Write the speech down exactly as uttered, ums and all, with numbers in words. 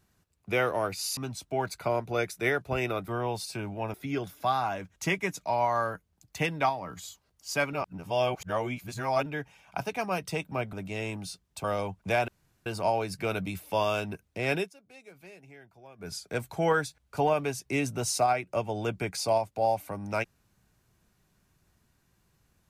There are Simmons Sports Complex. They're playing on girls to one of field five. Tickets are ten dollars. Seven up. Under. I think I might take my the games, Tro. That is always going to be fun. And it's a big event here in Columbus. Of course, Columbus is the site of Olympic softball from nineteen